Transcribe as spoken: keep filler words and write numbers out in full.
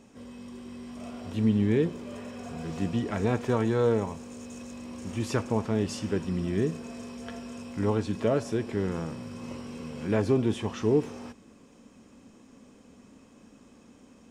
diminuer. Le débit à l'intérieur du serpentin ici va diminuer. Le résultat, c'est que la zone de surchauffe